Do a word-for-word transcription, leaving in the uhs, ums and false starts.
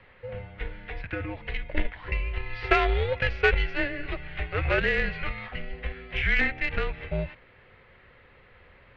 C'est alors qu'il comprit sa honte et sa misère, un malaise le prit, Jules était un fou.